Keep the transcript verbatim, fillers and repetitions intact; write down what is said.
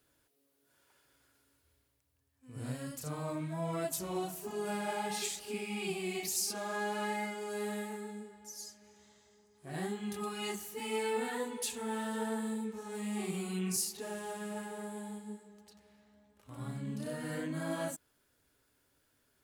Let our mortal flesh keep silence, and with fear and trembling stand, ponder nothing.